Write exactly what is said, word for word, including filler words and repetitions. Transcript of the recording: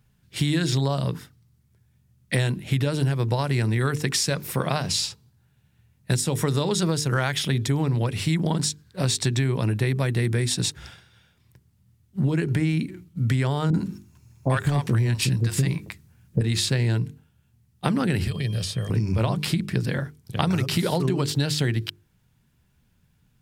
He is love. And he doesn't have a body on the earth except for us. And so for those of us that are actually doing what he wants us to do on a day-by-day basis, would it be beyond our comprehension to think that he's saying, I'm not going to heal you necessarily, mm-hmm. but I'll keep you there. Yeah, I'm going to keep, I'll do what's necessary to keep